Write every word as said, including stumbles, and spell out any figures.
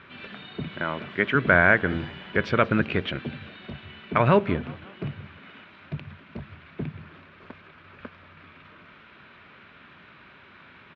Now, get your bag and get set up in the kitchen. I'll help you.